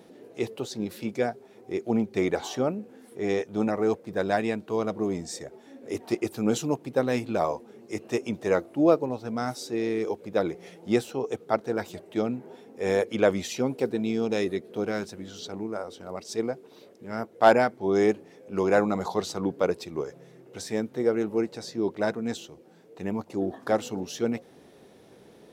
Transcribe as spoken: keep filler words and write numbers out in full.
Esto significa eh, una integración eh, de una red hospitalaria en toda la provincia. Este, este no es un hospital aislado, este interactúa con los demás eh, hospitales y eso es parte de la gestión eh, y la visión que ha tenido la directora del Servicio de Salud, la señora Marcela, ¿ya? Para poder lograr una mejor salud para Chiloé. El presidente Gabriel Boric ha sido claro en eso, tenemos que buscar soluciones.